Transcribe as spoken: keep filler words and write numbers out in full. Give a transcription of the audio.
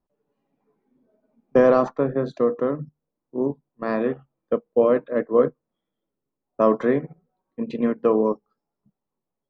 Thereafter his daughter, who married the poet Edward Sodrey, continued the work.